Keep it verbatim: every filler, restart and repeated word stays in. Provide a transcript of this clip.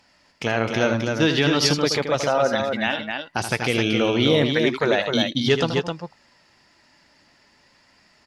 Claro, claro. Entonces yo no supe qué pasaba en el final hasta que lo vi en película y, y yo tampoco.